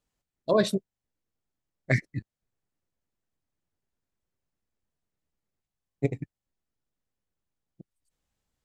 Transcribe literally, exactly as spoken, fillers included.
Ama şimdi